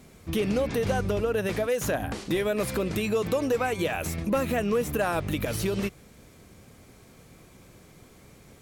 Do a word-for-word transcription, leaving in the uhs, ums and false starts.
¿Que no te da dolores de cabeza? Llévanos contigo donde vayas. Baja nuestra aplicación.